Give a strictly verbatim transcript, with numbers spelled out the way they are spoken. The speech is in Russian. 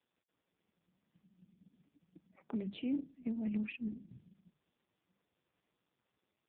включи революшн